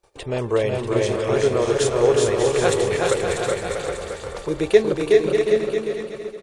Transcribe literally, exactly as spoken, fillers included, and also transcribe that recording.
membrane and using hydronautics coordinated casting equipment. We begin, we begin, begin, begin, begin.